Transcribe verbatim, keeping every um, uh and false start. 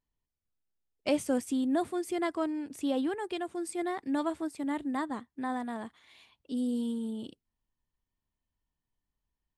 Eso, si no funciona con, si hay uno que no funciona, no va a funcionar nada, nada, nada. Y